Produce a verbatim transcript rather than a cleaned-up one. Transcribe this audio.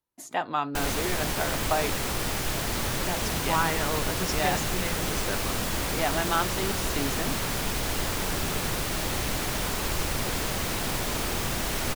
Stepmom knows they're gonna start a fight. That's Yeah. wild. I just Yeah. guessed the name of the stepmom. Yeah, my mom's name is Susan.